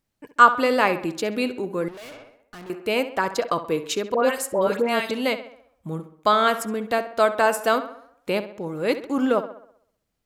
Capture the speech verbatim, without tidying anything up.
आपलें लायटीचें बिल उगडलें आनी तें ताचे अपेक्षेपरस अर्दें आशिल्लें म्हूण पांच मिनटां तोटास जावन तें पळयत उरलों.